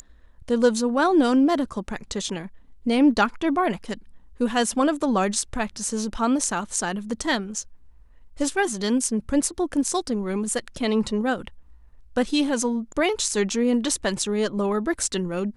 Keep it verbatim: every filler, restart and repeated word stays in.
there lives a well-known medical practitioner named Doctor Barnicot, who has one of the largest practices upon the south side of the Thames. His residence and principal consulting room is at Kennington Road, but he has a branch surgery and dispensary at Lower Brixton Road,